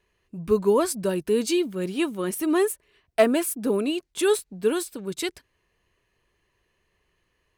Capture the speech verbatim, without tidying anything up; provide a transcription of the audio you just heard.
بہٕ گوس دۄتأجی وریہہ وٲنسہ منٛز ایم ایس دھونی چست درست وٕچھتھ۔